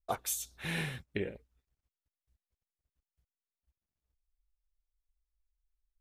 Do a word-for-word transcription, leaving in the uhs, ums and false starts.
sucks. Yeah.